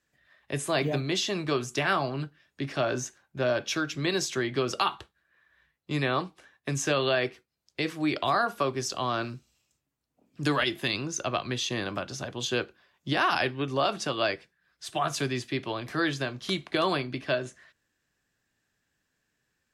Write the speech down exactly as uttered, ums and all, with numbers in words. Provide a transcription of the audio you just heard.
It's like yep. the mission goes down because the church ministry goes up, you know? And so, like, if we are focused on the right things about mission, about discipleship, yeah, I would love to, like, sponsor these people, encourage them, keep going, because